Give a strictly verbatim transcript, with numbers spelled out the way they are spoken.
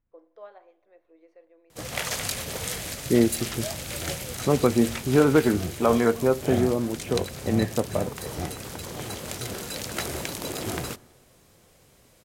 con toda la gente me fluye ser yo misma. Sí, sí, sí. No, pues sí, yo desde que la universidad te ayuda mucho en esta parte.